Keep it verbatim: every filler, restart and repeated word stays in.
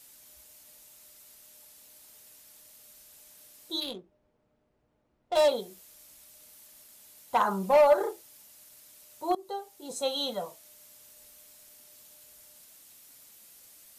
ti, el, tambor, punto y seguido.